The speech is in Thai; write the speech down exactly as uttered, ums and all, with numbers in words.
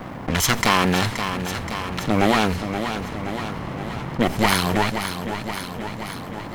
ราชการนะรู้ยังหยุดยาวด้วย